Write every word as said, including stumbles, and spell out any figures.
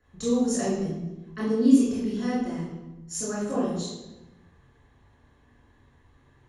The door was open, and the music could be heard there, so I followed.